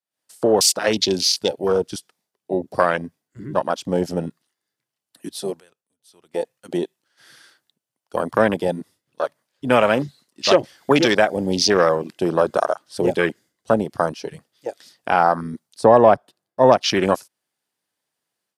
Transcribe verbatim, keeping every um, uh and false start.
four stages that were just all prone, mm-hmm. not much movement. You'd sort of, sort of get a bit going prone again. Like, you know what I mean? Sure. Like we yep. do that when we zero do load data. So yep. we do plenty of prone shooting. Yeah. Um, so I like I like shooting off